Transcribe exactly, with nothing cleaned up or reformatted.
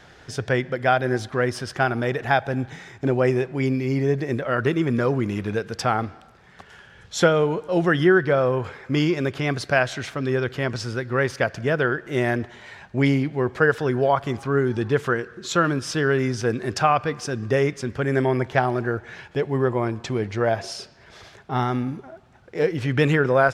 But God in his grace has kind of made it happen in a way that we needed and or didn't even know we needed at the time. So over a year ago, me and the campus pastors from the other campuses at Grace got together, and we were prayerfully walking through the different sermon series and, and topics and dates and putting them on the calendar that we were going to address. Um, if you've been here the last